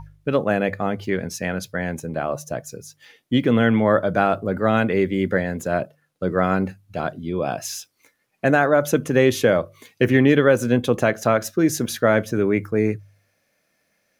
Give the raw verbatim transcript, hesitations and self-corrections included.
Mid-Atlantic, OnCue, and Sanus brands in Dallas, Texas. You can learn more about Legrand A V brands at legrand dot U S. And that wraps up today's show. If you're new to Residential Tech Talks, please subscribe to the weekly